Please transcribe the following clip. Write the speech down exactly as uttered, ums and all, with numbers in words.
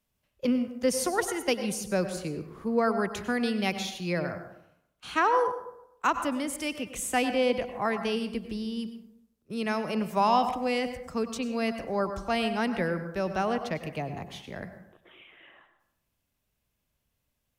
In the sources that you spoke to who are returning next year, how optimistic, excited are they to be, you know, involved with, coaching with, or playing under Bill Belichick again next year?